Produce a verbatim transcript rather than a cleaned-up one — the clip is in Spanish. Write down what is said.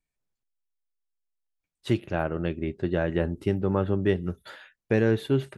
Sí, claro, negrito, ya, ya entiendo más o menos. Pero esos